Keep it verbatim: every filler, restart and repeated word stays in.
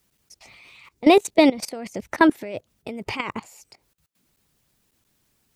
and it's been a source of comfort in the past.